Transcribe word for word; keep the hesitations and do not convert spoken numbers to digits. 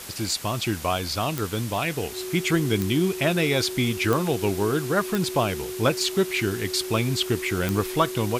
This is sponsored by Zondervan Bibles, featuring the new N A S B Journal, The Word Reference Bible. Let Scripture explain Scripture and reflect on what